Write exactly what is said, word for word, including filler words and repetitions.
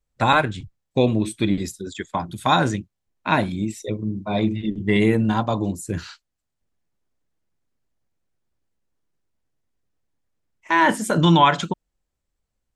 tarde, como os turistas de fato fazem, aí você vai viver na bagunça. Ah, você sabe, do norte